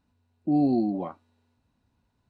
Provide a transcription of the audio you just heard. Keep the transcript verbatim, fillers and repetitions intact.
uva